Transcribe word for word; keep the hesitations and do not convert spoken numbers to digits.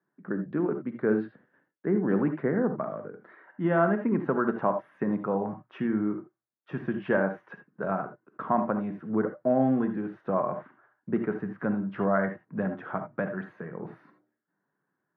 do it because they really care about it. Yeah, and I think it's over the top cynical to to suggest that companies would only do stuff because it's going to drive them to have better sales.